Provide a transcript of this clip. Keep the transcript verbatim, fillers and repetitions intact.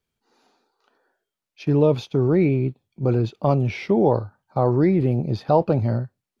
She loves to read, but is unsure how reading is helping her.